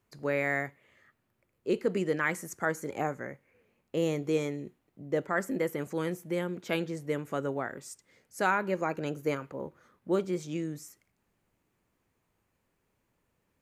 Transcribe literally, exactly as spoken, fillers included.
where it could be the nicest person ever, and then the person that's influenced them changes them for the worst. So I'll give like an example. We'll just use